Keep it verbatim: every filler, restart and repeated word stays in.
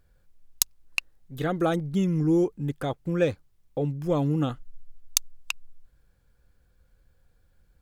Giran blan gim lo ni kakun lɛ ɔn buan wuna.